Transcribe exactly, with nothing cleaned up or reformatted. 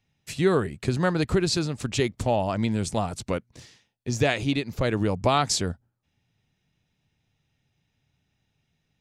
Fury. Because remember, the criticism for Jake Paul, I mean, there's lots, but is that he didn't fight a real boxer.